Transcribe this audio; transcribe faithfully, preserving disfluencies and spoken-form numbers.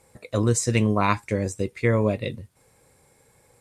eliciting laughter as they pirouetted.